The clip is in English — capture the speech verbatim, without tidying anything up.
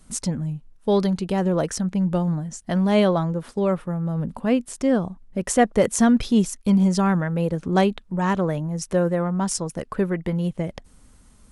instantly, folding together like something boneless, and lay along the floor for a moment quite still, except that some piece in his armor made a light rattling as though there were muscles that quivered beneath it.